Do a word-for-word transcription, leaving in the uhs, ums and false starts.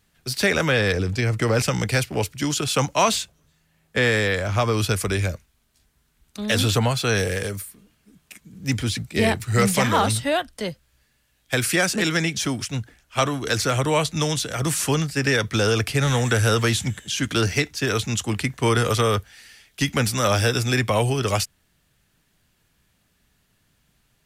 Og så taler jeg med, eller det har vi gjort alle sammen med Kasper, vores producer, som også øh, har været udsat for det her. Mm. Altså som også øh, lige pludselig øh, ja, hørt fra nogen. Jeg har også hørt det. halvfjerds elleve ni tusind. Har du, altså, har du også nogen, har du fundet det der blad, eller kender nogen, der havde, hvor I sådan cyklede hen til og sådan skulle kigge på det, og så gik man sådan og havde det sådan lidt i baghovedet resten?